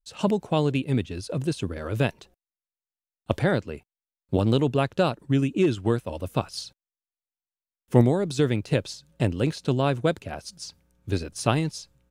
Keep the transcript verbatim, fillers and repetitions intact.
Hubble-quality images of this rare event. Apparently, one little black dot really is worth all the fuss. For more observing tips and links to live webcasts, visit science